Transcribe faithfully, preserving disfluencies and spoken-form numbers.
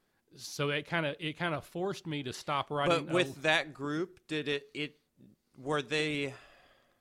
So it kind of it kind of forced me to stop writing. But with oh, that group, did it it were they